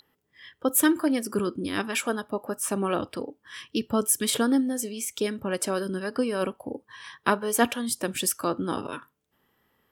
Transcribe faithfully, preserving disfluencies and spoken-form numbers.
Pod sam koniec grudnia weszła na pokład samolotu i pod zmyślonym nazwiskiem poleciała do Nowego Jorku, aby zacząć tam wszystko od nowa.